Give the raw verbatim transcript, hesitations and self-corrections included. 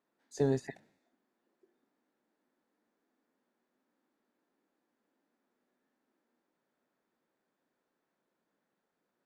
C'est c'est